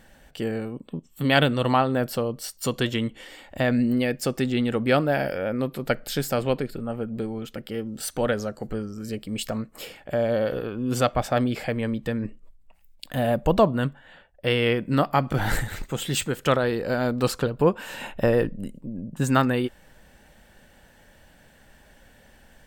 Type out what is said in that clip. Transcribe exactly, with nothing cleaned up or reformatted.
takie w miarę normalne, co, co tydzień co tydzień robione, no to tak trzysta złotych to nawet były już takie spore zakupy z jakimiś tam e, zapasami, chemią i tym e, podobnym. No a poszliśmy wczoraj do sklepu znanej